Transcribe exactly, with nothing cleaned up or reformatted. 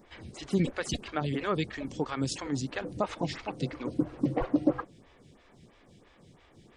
C'était une classique Mariano avec une programmation musicale pas franchement techno.